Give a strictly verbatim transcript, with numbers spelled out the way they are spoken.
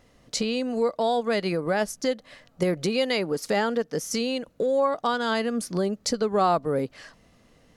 Team were already arrested. Their D N A was found at the scene or on items linked to the robbery.